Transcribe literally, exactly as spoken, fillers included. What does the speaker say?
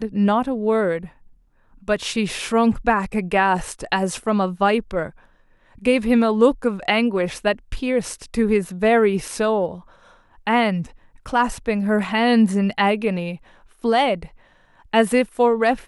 not a word, but she shrunk back aghast as from a viper, gave him a look of anguish that pierced to his very soul, and, clasping her hands in agony, fled, as if for refuge.